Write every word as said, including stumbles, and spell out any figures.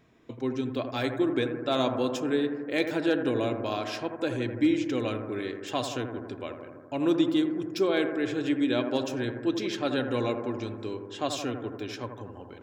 পর্যন্ত আয় করবেন তারা বছরে এক হাজার ডলার বা সপ্তাহে বিশ ডলার করে সাশ্রয় করতে পারবেন। অন্যদিকে উচ্চ আয়ের পেশাজীবীরা বছরে পঁচিশ হাজার ডলার পর্যন্ত সাশ্রয় করতে সক্ষম হবেন।